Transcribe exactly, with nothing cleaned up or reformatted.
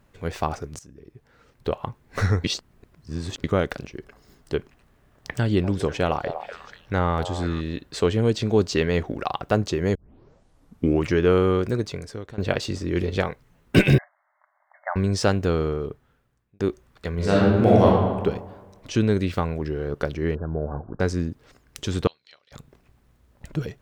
会发生之类的，对啊，只是奇怪的感觉。对，那沿路走下来，那就是首先会经过姐妹湖啦，但姐妹湖，我觉得那个景色看起来其实有点像阳明山的的阳明山梦幻湖，对，就那个地方，我觉得感觉有点像梦幻湖，但是就是都很漂亮，对。